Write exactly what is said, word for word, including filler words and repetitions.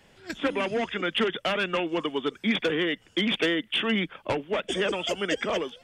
Simple, I walked in the church. I didn't know whether it was an Easter egg, Easter egg tree or what. She had on so many colors.